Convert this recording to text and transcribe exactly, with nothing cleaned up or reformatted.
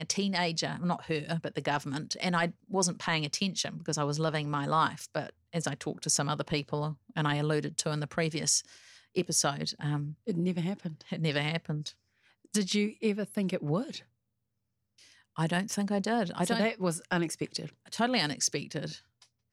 a teenager, not her, but the government, and I wasn't paying attention because I was living my life. But as I talked to some other people, and I alluded to in the previous episode, um, it never happened. It never happened. Did you ever think it would? I don't think I did. I so don't, that was unexpected. Totally unexpected.